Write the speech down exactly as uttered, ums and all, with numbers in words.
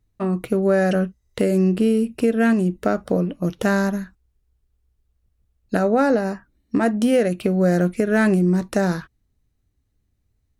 kiwero tenggi ki rangi papul otara lawala ma dyere kiwero ki rangi matar.